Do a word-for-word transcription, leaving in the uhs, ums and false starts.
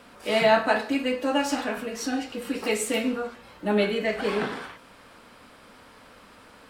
É a partir de todas as reflexões que fui tecendo na medida que